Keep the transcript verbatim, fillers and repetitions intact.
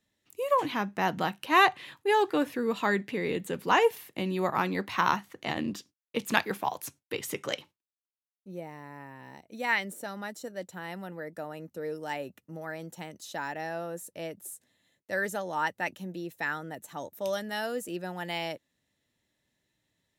You don't have bad luck, Kat. We all go through hard periods of life, and you are on your path, and it's not your fault, basically. Yeah. Yeah, and so much of the time when we're going through, like, more intense shadows, it's there's a lot that can be found that's helpful in those, even when it